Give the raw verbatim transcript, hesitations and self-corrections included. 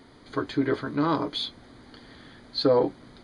for two different knobs. So